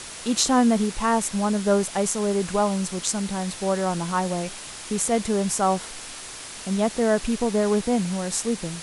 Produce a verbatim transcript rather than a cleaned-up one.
Each time that he passed one of those isolated dwellings which sometimes border on the highway, he said to himself, "And yet there are people there within who are sleeping."